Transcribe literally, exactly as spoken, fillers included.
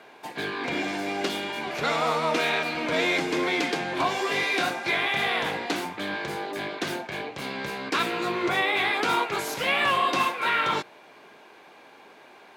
Come and make me holy again. I'm the man on the silver mountain.